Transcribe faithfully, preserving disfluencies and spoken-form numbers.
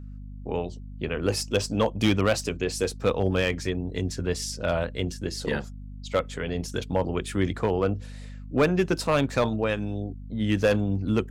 well, you know, let's let's not do the rest of this. Let's put all my eggs in into this uh, into this sort yeah. of structure and into this model, which is really cool. And when did the time come when you then looked